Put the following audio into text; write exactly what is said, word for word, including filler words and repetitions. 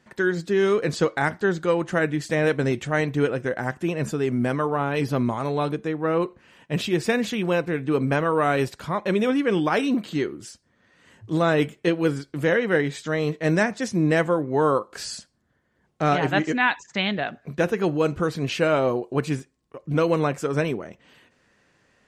actors do. And so actors go try to do stand-up and they try and do it like they're acting. And so they memorize a monologue that they wrote. And she essentially went there to do a memorized com- I mean, there was even lighting cues. Like, it was very, very strange. And that just never works. Uh, yeah, that's you, not stand-up. That's like a one-person show, which is, no one likes those anyway.